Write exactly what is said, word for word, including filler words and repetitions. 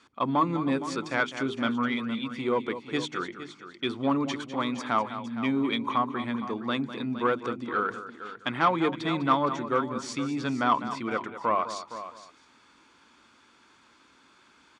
Among the myths attached to his memory in the Ethiopic history is one which explains how he knew and comprehended the length and breadth of the earth, and how he obtained knowledge regarding the seas and mountains he would have to cross.